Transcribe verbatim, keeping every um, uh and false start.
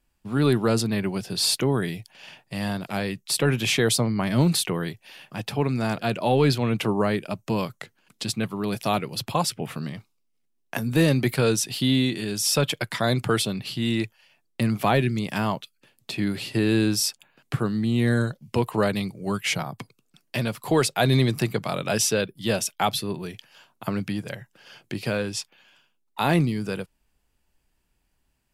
really resonated with his story, and I started to share some of my own story. I told him that I'd always wanted to write a book, just never really thought it was possible for me. And then, because he is such a kind person, he invited me out to his premier book writing workshop. And of course, I didn't even think about it. I said, yes, absolutely, I'm going to be there, because I knew that if